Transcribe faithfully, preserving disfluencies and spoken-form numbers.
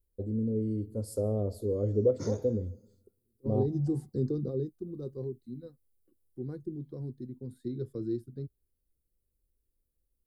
Pra diminuir cansaço, ajudou bastante também. Então, Mas, além de tu, então, além de tu mudar tua rotina, por mais que tu mude tua rotina e consiga fazer isso, tu tem